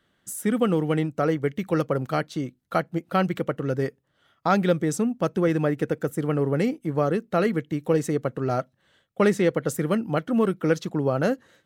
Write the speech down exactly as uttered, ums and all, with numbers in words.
சிறுவன் ஒருவனின் தலை வெட்டி கொள்ளப்படும் காட்சி காண்பிக்கப்பட்டுள்ளது. ஆங்கிலம் பேசும் பத்து வயது மதிக்கத்தக்க சிறுவன் ஒருவனே இவ்வாறு தலை வெட்டி கொலை செய்யப்பட்டுள்ளார். கொலை செய்யப்பட்ட சிறுவன் மற்றுமொரு கிளர்ச்சி குழுவான